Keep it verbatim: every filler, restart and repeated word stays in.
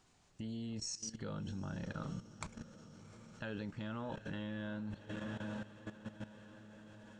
these go into my um, editing panel, and